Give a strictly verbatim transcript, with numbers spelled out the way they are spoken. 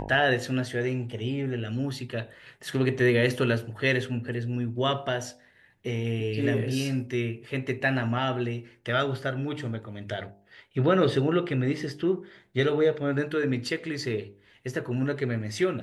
Bogotá, es una ciudad increíble, la música. Disculpa que te diga esto, las mujeres son mujeres muy guapas, eh, el Sí es. ambiente, gente tan amable, te va a gustar mucho, me comentaron. Y bueno, según lo que me dices tú, yo lo voy a poner dentro de mi checklist, eh, esta comuna que me mencionas.